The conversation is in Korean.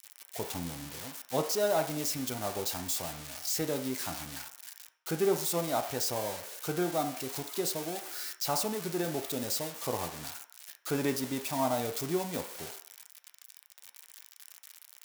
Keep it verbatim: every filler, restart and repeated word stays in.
고통용인데요. 어찌하여 악인이 생존하고 장수하며 세력이 강하냐. 그들의 후손이 앞에서 그들과 함께 굳게 서고 자손이 그들의 목전에서 걸어가구나. 그들의 집이 평안하여 두려움이 없고